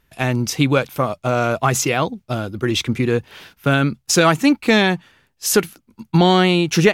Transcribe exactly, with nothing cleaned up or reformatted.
and he worked for uh, I C L, uh, the British computer firm. So I think uh, sort of my trajectory